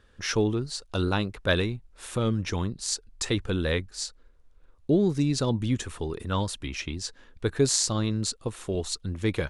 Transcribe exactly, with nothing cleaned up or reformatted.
shoulders, a lank belly, firm joints, taper legs. All these are beautiful in our species because signs of force and vigor.